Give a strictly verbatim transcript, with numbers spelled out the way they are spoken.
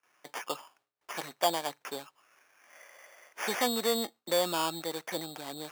하고 저를 떠나갔지요. 세상 일은 내 마음대로 되는 게 아니었습니다.